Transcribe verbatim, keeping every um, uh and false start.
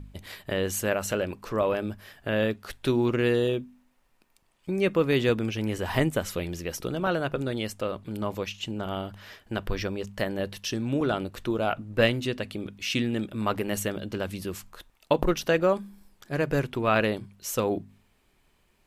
z Russellem Crowe'em, który nie powiedziałbym, że nie zachęca swoim zwiastunem, ale na pewno nie jest to nowość na, na poziomie Tenet czy Mulan, która będzie takim silnym magnesem dla widzów. Oprócz tego repertuary są